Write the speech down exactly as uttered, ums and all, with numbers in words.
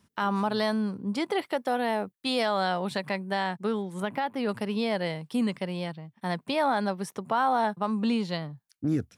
А Марлен Дитрих, которая пела уже, когда был закат ее карьеры, кинокарьеры, она пела, она выступала. Вам ближе? Нет,